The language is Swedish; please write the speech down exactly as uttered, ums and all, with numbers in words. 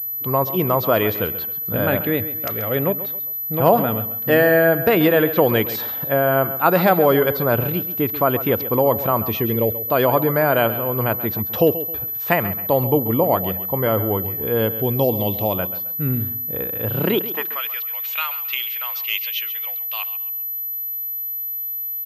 utomlands innan Sverige är slut. Det märker vi. Ja, vi har ju något. Ja, eh, Beijer Electronics. Eh, ja, det här var ju ett sånt här riktigt kvalitetsbolag fram till tjugohundraåtta. Jag hade ju med det om de här liksom topp femton bolag, kommer jag ihåg, eh, på noll noll-talet. Mm. Eh, riktigt kvalitetsbolag fram till finanskrisen tjugohundraåtta.